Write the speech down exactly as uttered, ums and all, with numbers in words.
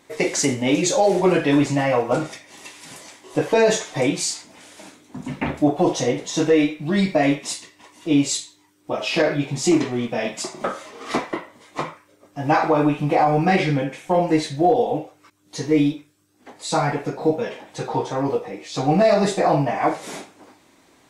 Fixing these, all we're going to do is nail them. The first piece we'll put in, so the rebate is, well, show, you can see the rebate, and that way we can get our measurement from this wall to the side of the cupboard to cut our other piece. So we'll nail this bit on now.